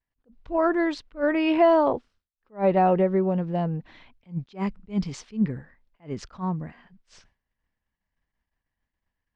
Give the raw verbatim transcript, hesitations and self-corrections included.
"The porter's purty health!" cried out every one of them, and Jack bent his finger at his comrades.